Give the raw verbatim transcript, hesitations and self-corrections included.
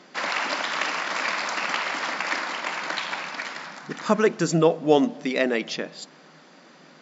The public does not want the N H S